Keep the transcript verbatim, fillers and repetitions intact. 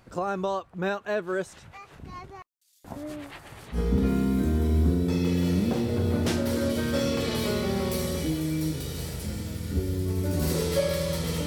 Climb up Mount Everest.